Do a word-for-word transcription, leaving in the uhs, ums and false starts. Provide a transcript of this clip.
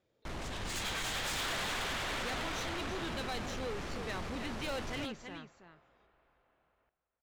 Я больше не буду давать Джой себя, будет делать Алиса.